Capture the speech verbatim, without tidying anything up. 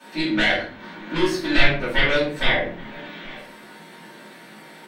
Feedback. Please fill out the following form.